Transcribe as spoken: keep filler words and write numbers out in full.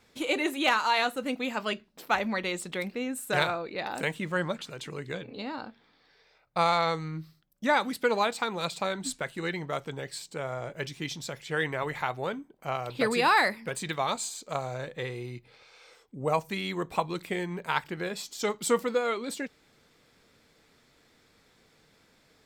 It is, yeah. I also think we have like five more days to drink these, so yeah. yeah. Thank you very much. That's really good. Yeah. Um. Yeah, we spent a lot of time last time speculating about the next uh, education secretary. Now we have one. Uh, Here Betsy, we are. Betsy DeVos, uh, a wealthy Republican activist. So, so for the listeners,